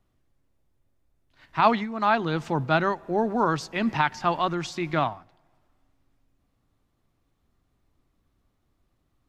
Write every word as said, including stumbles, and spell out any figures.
How you and I live, for better or worse, impacts how others see God.